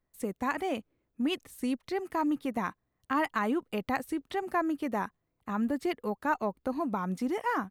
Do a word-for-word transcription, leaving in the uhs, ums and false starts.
ᱥᱮᱛᱟᱜ ᱨᱮ ᱢᱤᱫ ᱥᱤᱯᱷᱴ ᱨᱮᱢ ᱠᱟᱹᱢᱤ ᱠᱮᱫᱟ ᱟᱨ ᱟᱹᱭᱩᱵ ᱮᱴᱟᱜ ᱥᱤᱯᱷᱴ ᱨᱮᱢ ᱠᱟᱹᱢᱤ ᱠᱮᱫᱟ ! ᱟᱢ ᱫᱚ ᱪᱮᱫ ᱚᱠᱟ ᱚᱠᱛᱚ ᱦᱚᱸ ᱵᱟᱢ ᱡᱤᱨᱟᱹᱜᱼᱟ ?